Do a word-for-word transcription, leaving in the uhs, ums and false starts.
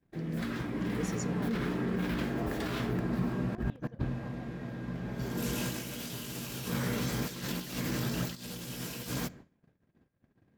Preciso